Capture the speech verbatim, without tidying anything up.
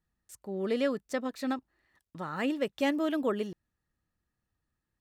സ്കൂളിലെ ഉച്ചഭക്ഷണം വായിൽ വെക്കാൻ പോലും കൊള്ളില്ല.